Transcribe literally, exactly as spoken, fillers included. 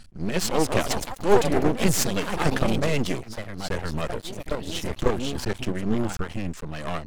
Miss Oldcastle, go to your room instantly. I command you, said her mother. She approached as if to remove her hand from my arm.